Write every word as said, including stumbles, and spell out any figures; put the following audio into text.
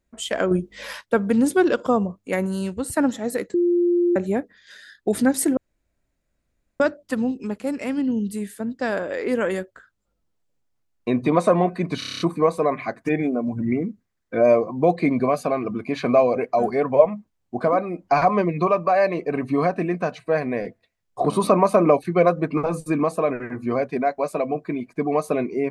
وحشة قوي. طب بالنسبة للإقامة، يعني بص أنا مش عايزة إيطاليا غالية، وفي نفس الوقت مم... مكان آمن ونضيف، فأنت إيه رأيك؟ انت مثلا ممكن تشوفي مثلا حاجتين مهمين. بوكينج مثلا الابلكيشن ده او أو اير بام. وكمان اهم من دولت بقى يعني الريفيوهات اللي انت هتشوفها هناك. خصوصا مثلا لو في بنات بتنزل مثلا الريفيوهات هناك، مثلا ممكن يكتبوا مثلا ايه